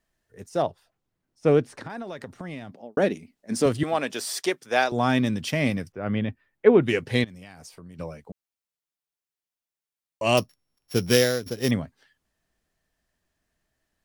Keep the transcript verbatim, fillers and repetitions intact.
itself. So it's kind of like a preamp already. And so if you want to just skip that line in the chain, if I mean, it, it would be a pain in the ass for me to like up to there. To, anyway.